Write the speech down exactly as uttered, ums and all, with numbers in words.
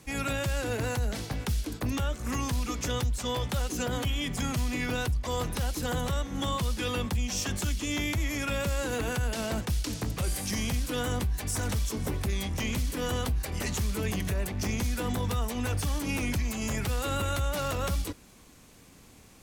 مغرور و کم طاقتم، میدونی بد عادتم، اما دلم پیش تو گیره. بدگیرم سر تو پیگیرم، یه جورایی درگیرم و بهونه تو میگیرم.